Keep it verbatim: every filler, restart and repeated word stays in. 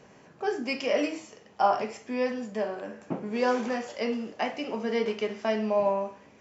cause they can at least uh experience the realness and I think over there they can find more